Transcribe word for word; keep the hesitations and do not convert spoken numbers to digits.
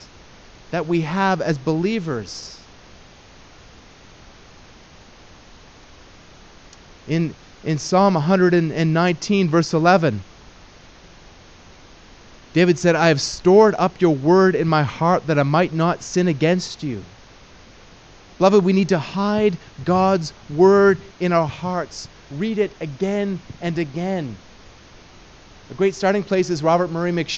that we have as believers. In, in Psalm one nineteen, verse eleven, David said, I have stored up your word in my heart that I might not sin against you. Beloved, we need to hide God's word in our hearts. Read it again and again. A great starting place is Robert Murray McCheyne.